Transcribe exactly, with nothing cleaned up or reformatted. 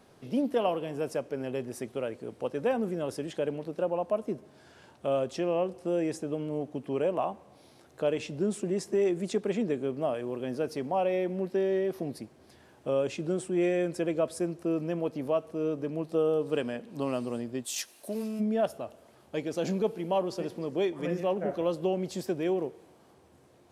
Dinte la organizația P N L de sector, adică poate de-aia nu vine la serviciu, care are multă treabă la partid. Celălalt este domnul Cuturela, care și dânsul este vicepreședinte, că na, e o organizație mare, multe funcții. Și dânsul e, înțeleg, absent, nemotivat de multă vreme, domnule Androni. Deci, cum e asta? Adică să ajungă primarul să le spună, băi, veniți la lucru că luați două mii cinci sute de euro?